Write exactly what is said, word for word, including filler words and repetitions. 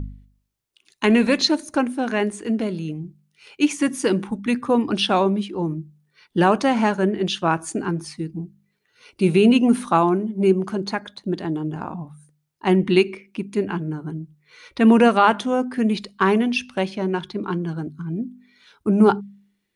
Eine Wirtschaftskonferenz in Berlin. Ich sitze im Publikum und schaue mich um. Lauter Herren in schwarzen Anzügen. Die wenigen Frauen nehmen Kontakt miteinander auf. Ein Blick gibt den anderen. Der Moderator kündigt einen Sprecher nach dem anderen an und nur